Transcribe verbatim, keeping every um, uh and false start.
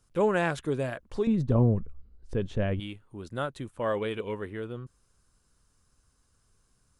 "Don't ask her that. Please don't," said Shaggy, who was not too far away to overhear them.